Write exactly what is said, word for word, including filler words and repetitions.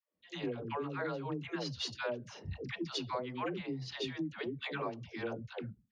Hiline polnud väga suurt imestust väärt, et kütusepaagi korgi sai süüta mitme kilovati keerata.